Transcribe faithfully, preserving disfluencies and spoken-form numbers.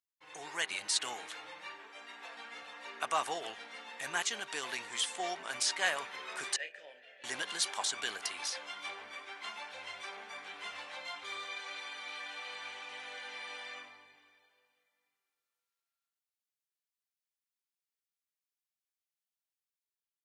already installed. Above all, imagine a building whose form and scale could take on limitless possibilities.